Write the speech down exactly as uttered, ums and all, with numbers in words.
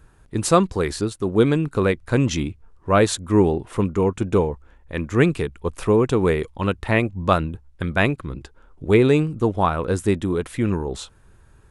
In some places, the women collect kanji, rice gruel, from door to door and drink it or throw it away on a tank bund embankment, wailing the while as they do at funerals.